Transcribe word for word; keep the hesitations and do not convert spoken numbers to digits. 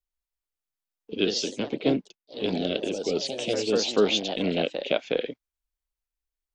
It is significant in that it was Canada's first internet cafe.